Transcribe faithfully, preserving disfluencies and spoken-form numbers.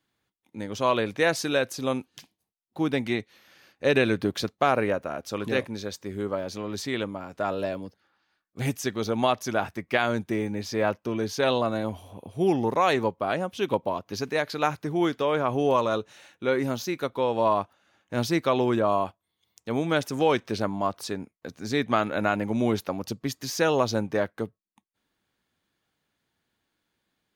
niin salilla. Ties silleen, että sillä on kuitenkin edellytykset pärjätä, että se oli Joo. teknisesti hyvä ja sillä oli silmää tälleen, mutta vitsi, kun se matsi lähti käyntiin, niin sieltä tuli sellainen hullu raivopää, ihan psykopaatti. Se, tiedätkö, se lähti huitoon ihan huolella, löi ihan sikakovaa, ihan sikalujaa. Ja mun mielestä se voitti sen matsin. Siitä mä en enää niinku muista, mutta se pisti sellaisen, tiedätkö,